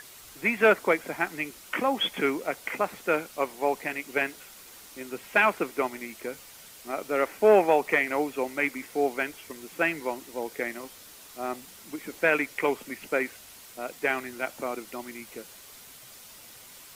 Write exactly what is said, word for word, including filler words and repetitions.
These earthquakes are happening close to a cluster of volcanic vents in the south of Dominica. Uh, there are four volcanoes, or maybe four vents from the same vol volcanoes, um, which are fairly closely spaced uh, down in that part of Dominica.